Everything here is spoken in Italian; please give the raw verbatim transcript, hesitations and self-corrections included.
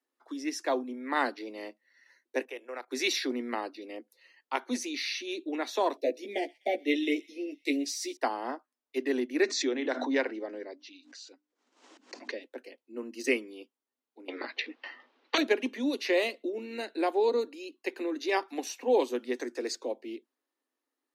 acquisisca un'immagine, perché non acquisisci un'immagine, acquisisci una sorta di mappa delle intensità e delle direzioni da cui arrivano i raggi X. Ok? Perché non disegni un'immagine. Poi per di più c'è un lavoro di tecnologia mostruoso dietro i telescopi.